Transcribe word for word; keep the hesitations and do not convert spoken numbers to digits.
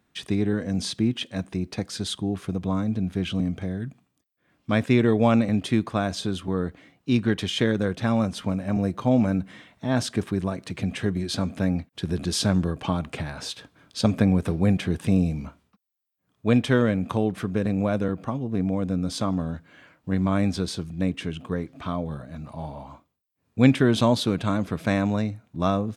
Theater and Speech at the Texas School for the Blind and Visually Impaired. My Theater one and two classes were eager to share their talents when Emily Coleman asked if we'd like to contribute something to the December podcast, something with a winter theme. Winter and cold forbidding weather, probably more than the summer, reminds us of nature's great power and awe. Winter is also a time for family, love,